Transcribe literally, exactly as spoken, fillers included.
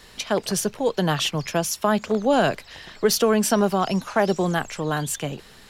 help to support the National Trust's vital work, restoring some of our incredible natural landscape.